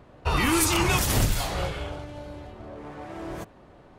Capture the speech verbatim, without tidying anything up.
友人の